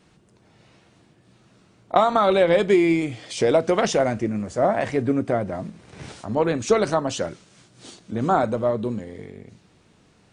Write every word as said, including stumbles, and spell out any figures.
אמר לרבי, שאלה טובה שאל אנטינונוס, אה? איך ידונו את האדם? אמר להם, שול לך משל. למה הדבר דומה?